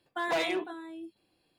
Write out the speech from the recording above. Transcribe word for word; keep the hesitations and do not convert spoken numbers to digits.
ไปไป